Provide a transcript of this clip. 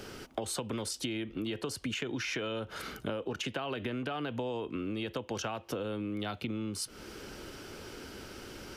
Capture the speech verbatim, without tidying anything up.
osobnosti. Je to spíše už určitá legenda, nebo je to pořád nějakým